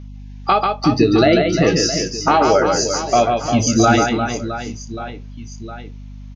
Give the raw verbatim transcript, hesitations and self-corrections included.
up to the latest hours of his life.